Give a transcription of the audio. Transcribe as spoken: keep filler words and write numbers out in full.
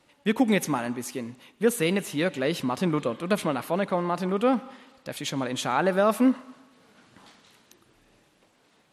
Wir gucken jetzt mal ein bisschen. Wir sehen jetzt hier gleich Martin Luther. Du darfst mal nach vorne kommen, Martin Luther. Darf dich schon mal in Schale werfen.